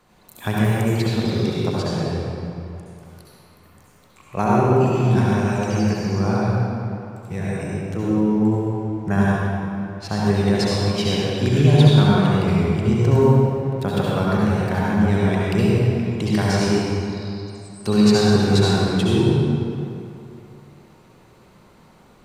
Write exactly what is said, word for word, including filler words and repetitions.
hanya ini seperti TikTok saja. Lalu ingat yang kedua yaitu nah Sanjay Official. Ini yang suka main game, ini tuh cocok banget ya kan, dia main game dikasih tulisan-tulisan lucu